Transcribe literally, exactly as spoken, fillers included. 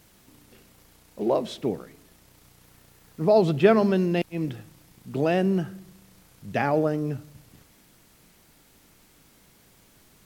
A love story. It involves a gentleman named Glenn Dowling